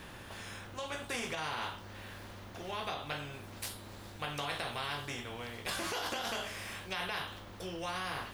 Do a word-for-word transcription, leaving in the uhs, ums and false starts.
โรแมนติกอ่ะกูว่าแบบมันมันน้อยแต่มากดีนะเว้ยงั้นอ่ะกูว่า